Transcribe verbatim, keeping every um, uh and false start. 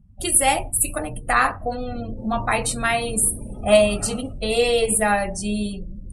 quiser se conectar com uma parte mais é, de limpeza, de